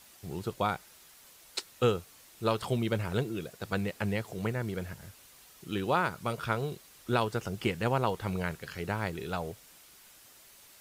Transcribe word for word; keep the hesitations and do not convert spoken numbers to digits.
ผมรู้สึกว่าเออเราคงมีปัญหาเรื่องอื่นแหละแต่อันเนี้ยอันเนี้ยคงไม่น่ามีปัญหาหรือว่าบางครั้งเราจะสังเกตได้ว่าเราทำงานกับใครได้หรือเรา